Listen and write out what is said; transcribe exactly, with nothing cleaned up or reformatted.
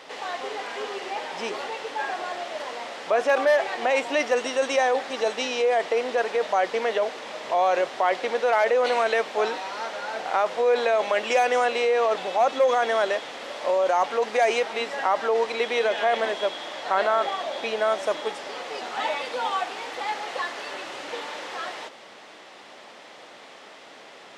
जी बस यार मैं मैं इसलिए जल्दी जल्दी आया हूँ कि जल्दी ये अटेंड करके पार्टी में जाऊँ। और पार्टी में तो राडे होने वाले हैं, फुल फुल मंडली आने वाली है और बहुत लोग आने वाले हैं। और आप लोग भी आइए प्लीज़, आप लोगों के लिए भी रखा है मैंने सब खाना पीना सब कुछ।